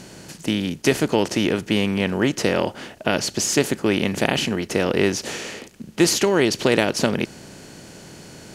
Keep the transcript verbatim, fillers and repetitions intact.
the difficulty of being in retail, uh, specifically in fashion retail, is this story is played out so many